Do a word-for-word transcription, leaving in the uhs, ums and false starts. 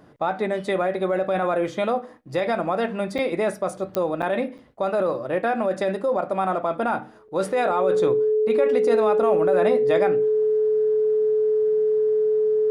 party నుంచి బయటకు వెళ్లిపోయిన వారి విషయంలో జగన్ మొదటి నుంచి ఇదే స్పష్టతతో ఉన్నారని, కొందరు రిటర్న్ వచ్చేందుకు వర్తమానాలు పంపినా వస్తే రావచ్చు, టికెట్లు ఇచ్చేది మాత్రం ఉండదని జగన్